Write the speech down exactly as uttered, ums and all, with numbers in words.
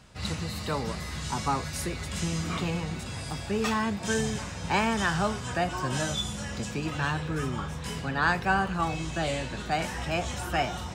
To the store, I bought sixteen cans of feline food, and I hope that's enough to feed my brood. When I got home there, the fat cat sat